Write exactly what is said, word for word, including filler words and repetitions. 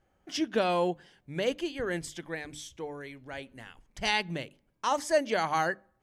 don't you go make it your Instagram story right now. Tag me. I'll send you a heart.